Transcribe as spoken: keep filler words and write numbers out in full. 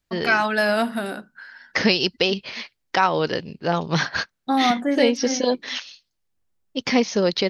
是高了。可以被告的，你知道吗？哦，对所以就是对对，一开始我觉